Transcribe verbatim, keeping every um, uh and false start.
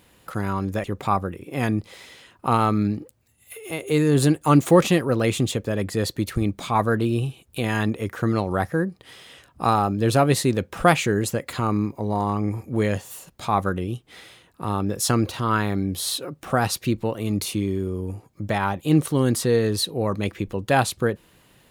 background that your poverty. And um, it, there's an unfortunate relationship that exists between poverty and a criminal record. Um, there's obviously the pressures that come along with poverty um, that sometimes press people into bad influences or make people desperate.